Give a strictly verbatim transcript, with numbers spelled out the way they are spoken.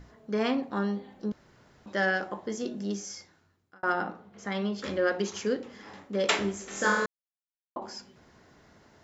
Then on the opposite this uh, signage and the rubbish chute, there is some box.